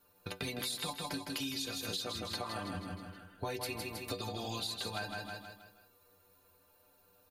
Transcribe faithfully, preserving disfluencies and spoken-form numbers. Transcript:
I've been stopped at Giza for some time, waiting for the wars to end.